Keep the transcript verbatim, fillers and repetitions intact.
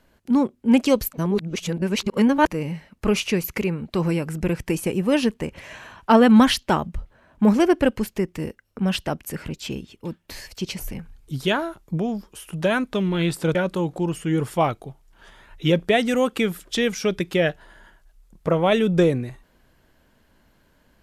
Ну, не ті обставини, що доведені інновати про щось, крім того, як зберегтися і вижити, але масштаб. Могли ви припустити масштаб цих речей от в ті часи? Я був студентом магістратурного курсу юрфаку. Я п'ять років вчив, що таке права людини.